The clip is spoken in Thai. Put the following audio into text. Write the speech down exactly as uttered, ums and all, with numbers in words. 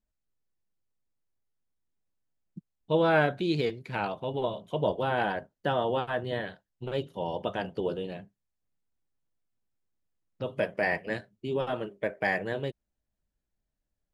เพราะว่าพี่เห็นข่าวเขาบอกเขาบอกว่าเจ้าอาวาสเนี่ยไม่ขอประกันตัวด้วยนะก็แปลกๆนะที่ว่ามันแปลกๆนะไม่